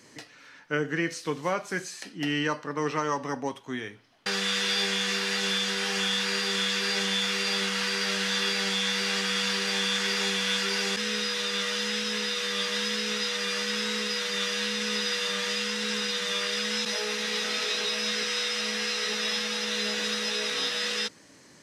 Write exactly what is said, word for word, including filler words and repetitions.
Grid сто двадцать, и я продолжаю обработку ей.